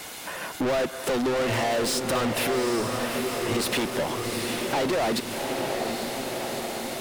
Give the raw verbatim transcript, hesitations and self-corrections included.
what the Lord has done through his people. I do. I just